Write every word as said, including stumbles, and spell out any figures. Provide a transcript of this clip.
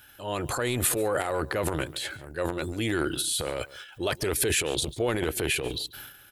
on praying for our government, our government leaders, uh, elected officials, appointed officials,